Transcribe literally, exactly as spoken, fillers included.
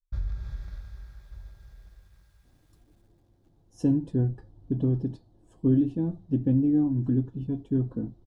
Şentürk bedeutet fröhlicher, lebendiger und glücklicher Türke.